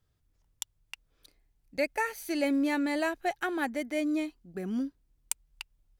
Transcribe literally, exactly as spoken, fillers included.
Ɖeka si le miame la ƒe amadede nye gbemu.